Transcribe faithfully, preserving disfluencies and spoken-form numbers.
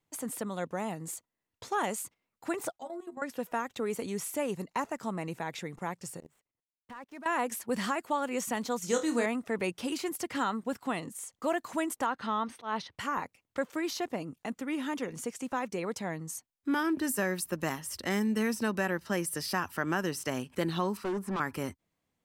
and similar brands. Plus, Quince only works with factories that use safe and ethical manufacturing practices. Pack your bags with high-quality essentials you'll be wearing for vacations to come with Quince. Go to quince.com slash pack for free shipping and three sixty-five day returns. Mom deserves the best, and there's no better place to shop for Mother's Day than Whole Foods Market.